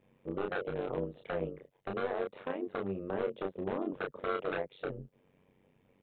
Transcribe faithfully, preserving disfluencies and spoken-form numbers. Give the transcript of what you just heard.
live it in our own strength. And there are times when we might just long for clear direction.